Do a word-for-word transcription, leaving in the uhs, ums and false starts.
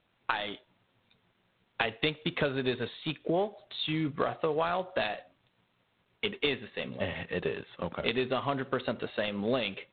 I I think because it is a sequel to Breath of the Wild that it is the same link. It is, okay. It is one hundred percent the same link.